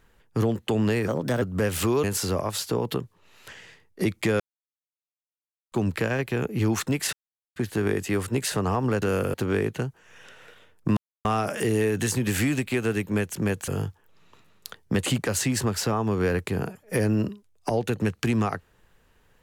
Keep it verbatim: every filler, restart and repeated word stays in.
rond toneel, dat het bij voor mensen zou afstoten. Ik uh, kom kijken, je hoeft niks van te weten, je hoeft niks van Hamlet uh, te weten. Maar uh, het is nu de vierde keer dat ik met, met, uh, met Guy Cassis mag samenwerken. En altijd met prima